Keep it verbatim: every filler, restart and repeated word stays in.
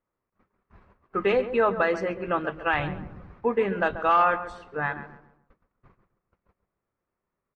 To take your bicycle on the train, put in the guard's van.